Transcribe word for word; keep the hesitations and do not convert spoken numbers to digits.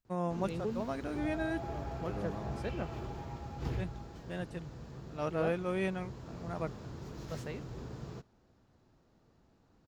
Como Molchat Ningún... Doma creo que viene de hecho. ¿Molchat? ¿En serio? Sí, viene a Chile. La otra vez lo vi en alguna parte. ¿Vas a ir?